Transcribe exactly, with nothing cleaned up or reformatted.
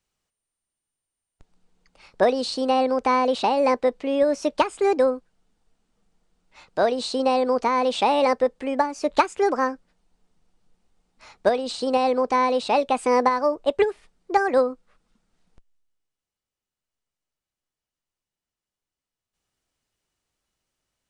Polichinelle monte à l'échelle un peu plus haut, se casse le dos. Polichinelle monte à l'échelle un peu plus bas, se casse le bras. Polichinelle monte à l'échelle, casse un barreau et plouf dans l'eau.